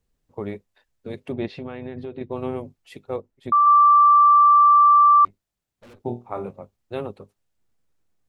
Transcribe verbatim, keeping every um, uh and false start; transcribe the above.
করি। তো একটু বেশি মাইনের যদি কোনো শিক্ষক শিক্ষক খুব ভালো হয়, জানো তো।